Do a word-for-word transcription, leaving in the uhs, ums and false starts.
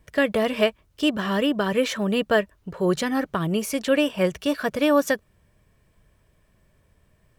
का डर है कि भारी बारिश होने पर भोजन और पानी से जुड़े हेल्थ के खतरे हो सक